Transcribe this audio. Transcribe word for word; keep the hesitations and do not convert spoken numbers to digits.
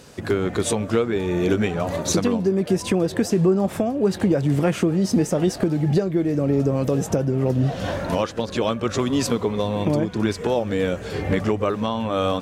Que, que son club est le meilleur. C'était une de mes questions. Est-ce que c'est bon enfant ou est-ce qu'il y a du vrai chauvinisme et ça risque de bien gueuler dans les, dans, dans les stades aujourd'hui? Bon, je pense qu'il y aura un peu de chauvinisme comme dans, dans ouais. tous, tous les sports, mais, mais globalement, euh,